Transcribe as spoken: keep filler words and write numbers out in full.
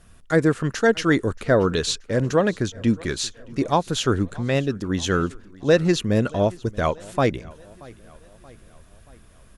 Either from treachery or cowardice, Andronicus Ducas, the officer who commanded the reserve, led his men off without fighting.